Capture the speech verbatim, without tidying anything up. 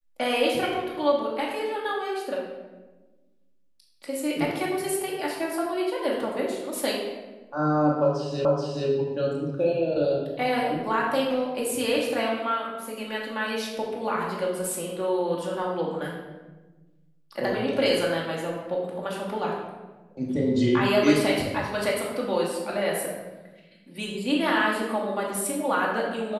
É Extra ponto Globo. É aquele jornal Extra. Não sei se... É porque eu não sei se tem. Acho que é só no Rio de Janeiro, talvez. Não sei. Ah, pode ser, pode ser, porque eu nunca. É, lá tem o... esse Extra é uma... um segmento mais popular, digamos assim, do... do Jornal Globo, né? É da mesma empresa, né? Mas é um pouco, um pouco mais popular. Entendi. Aí a E manchete... as manchetes são muito boas. Olha essa. Virgínia age como uma dissimulada e um